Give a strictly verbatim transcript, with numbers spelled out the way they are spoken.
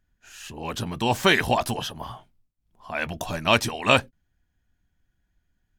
说这么多废话做什么？还不快拿酒来！